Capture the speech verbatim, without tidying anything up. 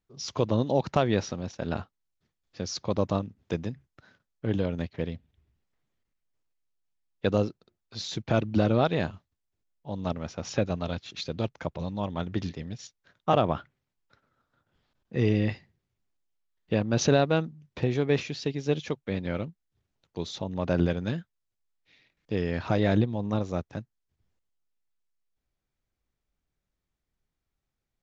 Skoda'nın Octavia'sı mesela. İşte Skoda'dan dedin. Öyle örnek vereyim. Ya da Superb'ler var ya. Onlar mesela sedan araç, işte dört kapılı normal bildiğimiz araba. Ee, Yani mesela ben Peugeot beş yüz sekizleri çok beğeniyorum. Bu son modellerini. Ee, hayalim onlar zaten.